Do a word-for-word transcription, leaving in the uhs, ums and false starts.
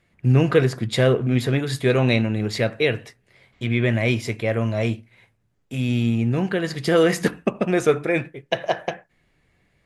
Nunca lo he escuchado. Mis amigos estudiaron en la Universidad ERT y viven ahí, se quedaron ahí. Y nunca le he escuchado esto, me sorprende.